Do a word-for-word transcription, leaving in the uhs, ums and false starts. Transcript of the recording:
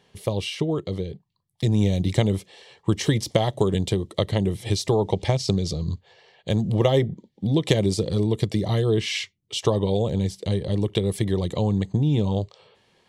fell short of it in the end. He kind of retreats backward into a kind of historical pessimism. And what I look at is I look at the Irish struggle, and I, I looked at a figure like Owen McNeill,